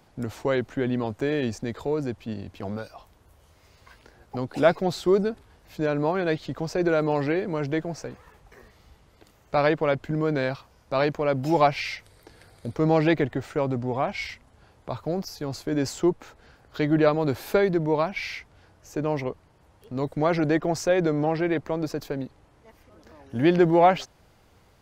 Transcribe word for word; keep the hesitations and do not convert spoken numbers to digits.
le foie est plus alimenté, il se nécrose et puis, et puis on meurt. Donc la consoude, finalement, il y en a qui conseillent de la manger, moi je déconseille. Pareil pour la pulmonaire, pareil pour la bourrache. On peut manger quelques fleurs de bourrache. Par contre, si on se fait des soupes régulièrement de feuilles de bourrache, c'est dangereux. Donc moi je déconseille de manger les plantes de cette famille. L'huile de bourrache,